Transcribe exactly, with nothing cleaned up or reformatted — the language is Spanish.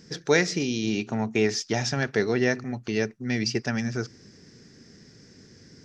después y como que es- ya se me pegó, ya como que ya me vicié también esas